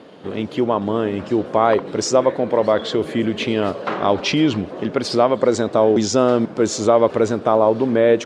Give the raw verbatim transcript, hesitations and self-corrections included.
em que uma mãe, em que o pai precisava comprovar que seu filho tinha autismo, ele precisava apresentar o exame, precisava apresentar laudo médico.